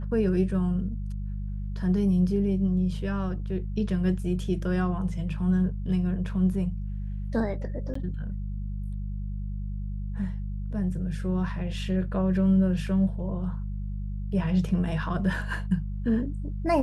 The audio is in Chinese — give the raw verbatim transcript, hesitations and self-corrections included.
会有一种团队凝聚力，你需要就一整个集体都要往前冲的那个人冲劲。对对对，是的。哎，不管怎么说，还是高中的生活也还是挺美好的。嗯，那